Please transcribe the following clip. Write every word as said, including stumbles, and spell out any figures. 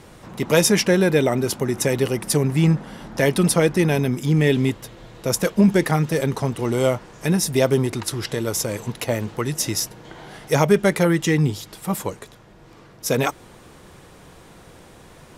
Die Pressestelle der Landespolizeidirektion Wien teilt uns heute in einem E-Mail mit, dass der Unbekannte ein Kontrolleur eines Werbemittelzustellers sei und kein Polizist. Er habe bei Carrie J nicht verfolgt. Seine